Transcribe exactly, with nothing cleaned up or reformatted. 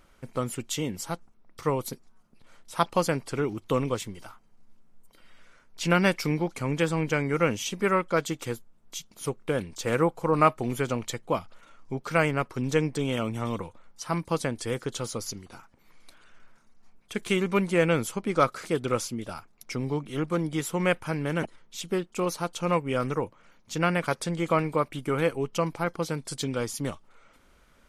했던 수치인 사 퍼센트를 웃도는 것입니다. 지난해 중국 경제성장률은 십일월까지 계속된 제로 코로나 봉쇄 정책과 우크라이나 분쟁 등의 영향으로 삼 퍼센트에 그쳤었습니다. 특히 일 분기에는 소비가 크게 늘었습니다. 중국 일 분기 소매 판매는 십일조 사천억 위안으로 지난해 같은 기간과 비교해 오 점 팔 퍼센트 증가했으며